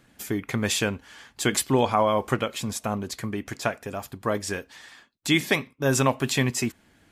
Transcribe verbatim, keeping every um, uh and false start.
Food Commission to explore how our production standards can be protected after Brexit. Do you think there's an opportunity